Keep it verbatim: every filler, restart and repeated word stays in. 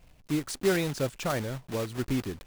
The experience of China was repeated.